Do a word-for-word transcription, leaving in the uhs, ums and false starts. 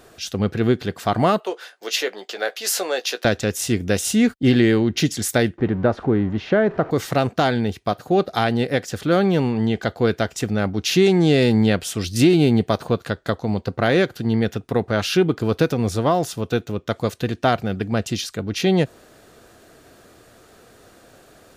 что мы привыкли к формату, в учебнике написано читать от сих до сих, или учитель стоит перед доской и вещает, такой фронтальный подход, а не active learning, не какое-то активное обучение, не обсуждение, не подход как к какому-то проекту, не метод проб и ошибок, и вот это называлось, вот это вот такое авторитарное догматическое обучение.